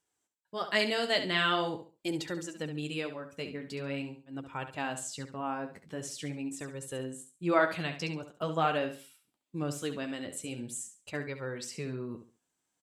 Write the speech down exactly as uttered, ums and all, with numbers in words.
Well, I know that now in terms of the media work that you're doing in the podcast, your blog, the streaming services, you are connecting with a lot of mostly women, it seems, caregivers who